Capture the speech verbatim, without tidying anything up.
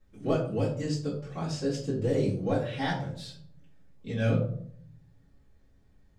What what is the process today? What happens? You know,